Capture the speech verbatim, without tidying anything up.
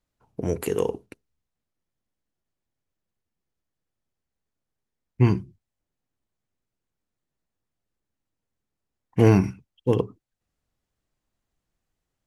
思うけど。うん。うん。そう